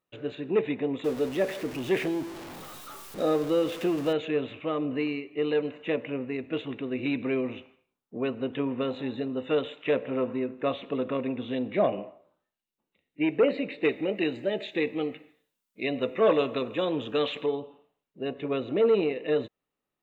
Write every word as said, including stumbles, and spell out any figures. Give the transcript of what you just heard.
The significance of the juxtaposition of those two verses from the eleventh chapter of the Epistle to the Hebrews with the two verses in the first chapter of the Gospel according to Saint John. The basic statement is that statement in the prologue of John's Gospel that to as many as